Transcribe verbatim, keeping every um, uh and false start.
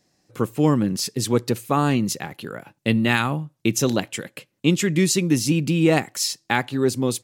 Performance is what defines Acura, and now it's electric. Introducing the Z D X, Acura's most